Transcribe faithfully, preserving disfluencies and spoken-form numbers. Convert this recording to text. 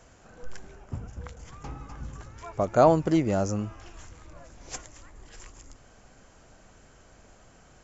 пока он привязан.